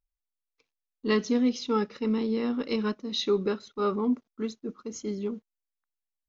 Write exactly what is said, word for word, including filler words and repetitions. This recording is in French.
La direction à crémaillère est rattachée au berceau avant pour plus de précision.